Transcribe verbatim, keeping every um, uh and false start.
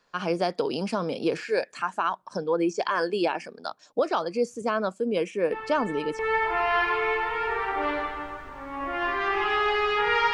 还是在抖音上面，也是他发很多的一些案例啊什么的。我找的这四家呢，分别是这样子的一个情况。